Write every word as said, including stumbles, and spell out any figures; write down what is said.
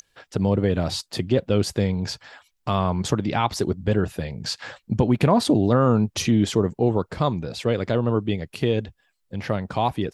to motivate us to get those things. Um, sort of the opposite with bitter things. But we can also learn to sort of overcome this, right? Like I remember being a kid and trying coffee at